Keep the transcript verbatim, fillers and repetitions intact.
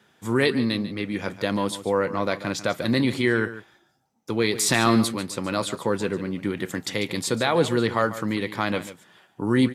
written and maybe you have demos for it and all that kind of stuff. And then you hear the way it sounds when someone else records it or when you do a different take. And so that was really hard for me to kind of re